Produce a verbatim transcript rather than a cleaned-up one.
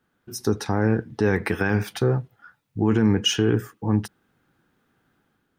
Der geschützte Teil der Gräfte wurde mit Schilf und